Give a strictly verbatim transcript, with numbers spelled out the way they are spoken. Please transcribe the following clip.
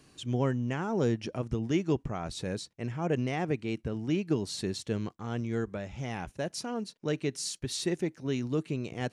more knowledge of the legal process and how to navigate the legal system on your behalf. That sounds like it's specifically looking at